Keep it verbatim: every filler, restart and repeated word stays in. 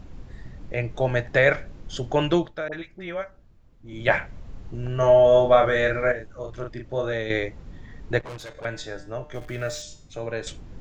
en cometer su conducta delictiva y ya, no va a haber otro tipo de, de consecuencias, ¿no? ¿Qué opinas sobre eso?